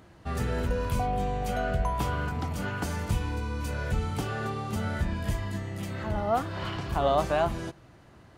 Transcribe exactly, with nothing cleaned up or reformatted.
Halo. Halo, Sel.